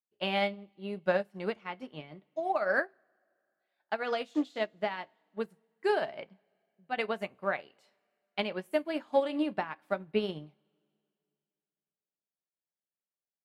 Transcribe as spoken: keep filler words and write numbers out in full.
and you both knew it had to end, or a relationship that was good, but it wasn't great, and it was simply holding you back from being